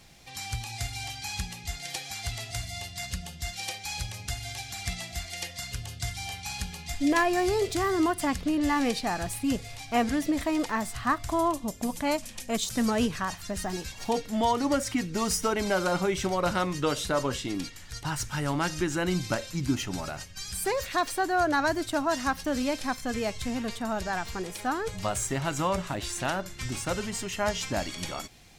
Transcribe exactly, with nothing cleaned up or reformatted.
نیایین جمع ما تکمیل نمیشه راستی. امروز میخواییم از حق و حقوق اجتماعی حرف بزنیم. خب معلوم است که دوست داریم نظرهای شما را هم داشته باشیم. پس پیامک بزنین به این دو شماره صفر هفتصد و نود و چهار هفتاد و یک هفتاد و یک چهل و چهار در افغانستان و سه هزار و هشتصد دویست و بیست و شش در ایران.